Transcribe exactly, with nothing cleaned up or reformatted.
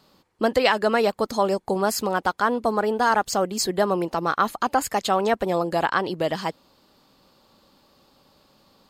Menteri Agama Yakut Holil Qumas mengatakan pemerintah Arab Saudi sudah meminta maaf atas kacaunya penyelenggaraan ibadah haji.